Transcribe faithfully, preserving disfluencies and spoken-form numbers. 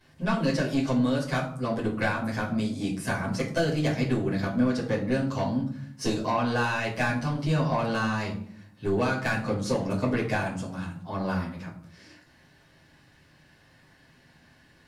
นอกเหนือจาก e-commerce ครับลองไปดูกราฟนะครับมีอีกสามเซกเตอร์ที่อยากให้ดูนะครับไม่ว่าจะเป็นเรื่องของสื่อออนไลน์การท่องเที่ยวออนไลน์หรือว่าการขนส่งแล้วก็บริการส่งอาหารออนไลน์นะครับ